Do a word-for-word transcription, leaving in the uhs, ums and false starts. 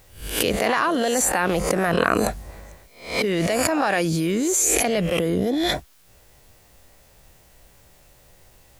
eller alldeles där mittemellan. Huden kan vara ljus eller brun.